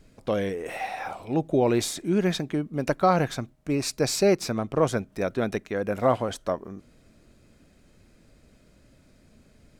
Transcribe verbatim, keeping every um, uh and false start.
toi luku olisi yhdeksänkymmentäkahdeksan pilkku seitsemän prosenttia työntekijöiden rahoista